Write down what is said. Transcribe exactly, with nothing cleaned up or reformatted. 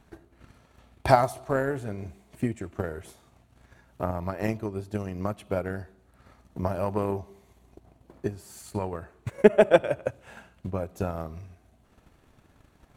Past prayers and future prayers. Uh, my ankle is doing much better. My elbow is slower. But um,